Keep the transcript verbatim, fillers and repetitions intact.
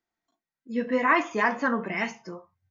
Gli operai si alzano presto.